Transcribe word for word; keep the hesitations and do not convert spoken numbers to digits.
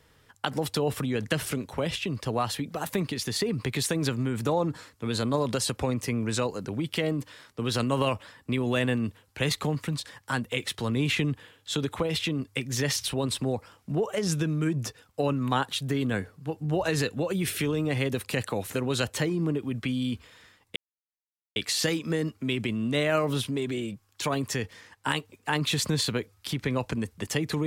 I'd love to offer you a different question to last week, but I think it's the same because things have moved on. There was another disappointing result at the weekend. There was another Neil Lennon press conference and explanation. So the question exists once more. What is the mood on match day now? What, what is it? What are you feeling ahead of kickoff? There was a time when it would be excitement, maybe nerves, maybe trying to an- anxiousness about keeping up in the, the title race.